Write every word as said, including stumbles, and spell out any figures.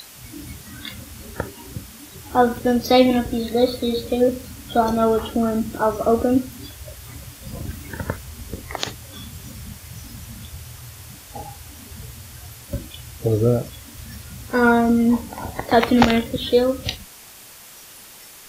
I've been saving up these listers too, so I know which one I'll open. What was that? Um, Captain America's shield.